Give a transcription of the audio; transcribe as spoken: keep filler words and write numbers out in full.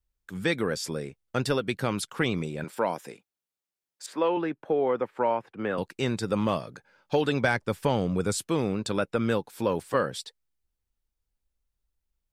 vigorously until it becomes creamy and frothy. Slowly pour the frothed milk into the mug, holding back the foam with a spoon to let the milk flow first.